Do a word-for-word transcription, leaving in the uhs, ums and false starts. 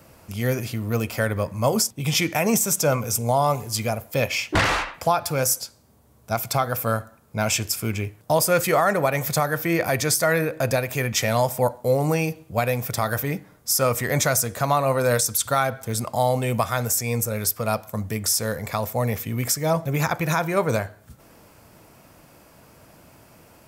the year that he really cared about most. You can shoot any system as long as you got a fish. Plot twist, that photographer now shoots Fuji. Also, if you are into wedding photography, I just started a dedicated channel for only wedding photography. So if you're interested, come on over there, subscribe. There's an all new behind the scenes that I just put up from Big Sur in California a few weeks ago. I'd be happy to have you over there.